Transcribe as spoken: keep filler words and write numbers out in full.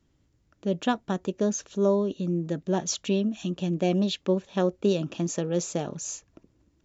the drug particles flow in the bloodstream and can damage both healthy and cancerous cells